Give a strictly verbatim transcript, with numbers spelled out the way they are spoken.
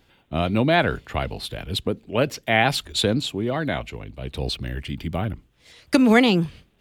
uh, no matter tribal status. But let's ask, since we are now joined by Tulsa Mayor G T Bynum. Good morning.